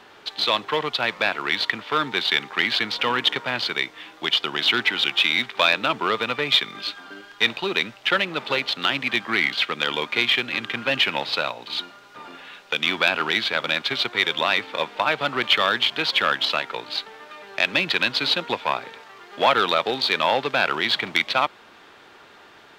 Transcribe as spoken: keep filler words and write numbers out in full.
Tests on prototype batteries confirm this increase in storage capacity, which the researchers achieved by a number of innovations, including turning the plates ninety degrees from their location in conventional cells. The new batteries have an anticipated life of five hundred charge-discharge cycles, and maintenance is simplified. Water levels in all the batteries can be topped